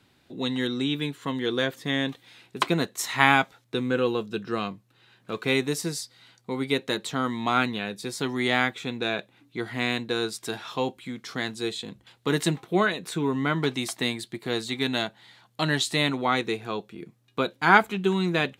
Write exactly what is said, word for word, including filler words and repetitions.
when you're leaving from your left hand, it's gonna tap the middle of the drum. Okay, this is where we get that term maña. It's just a reaction that your hand does to help you transition. But it's important to remember these things because you're gonna understand why they help you. But after doing that